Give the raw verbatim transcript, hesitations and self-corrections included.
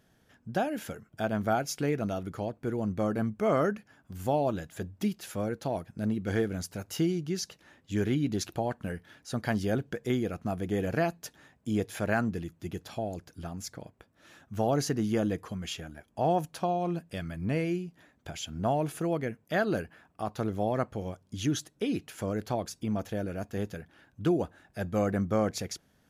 Därför är den världsledande advokatbyrån Bird and Bird valet för ditt företag när ni behöver en strategisk, juridisk partner som kan hjälpa er att navigera rätt i ett föränderligt digitalt landskap. Vare sig det gäller kommersiella avtal, M and A, personalfrågor eller att ta vara på just ert företags immateriella rättigheter, då är Bird and Birds